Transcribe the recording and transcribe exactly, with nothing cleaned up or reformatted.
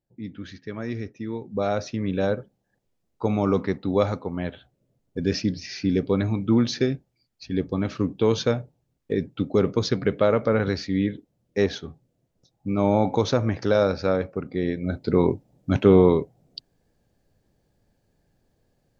y tu sistema digestivo va a asimilar como lo que tú vas a comer. Es decir, si le pones un dulce, si le pones fructosa, eh, tu cuerpo se prepara para recibir eso, no cosas mezcladas, ¿sabes? Porque nuestro, nuestro